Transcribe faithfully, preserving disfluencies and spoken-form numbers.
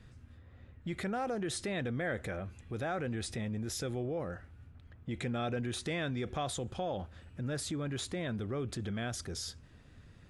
You cannot understand America without understanding the Civil War. You cannot understand the Apostle Paul unless you understand the road to Damascus.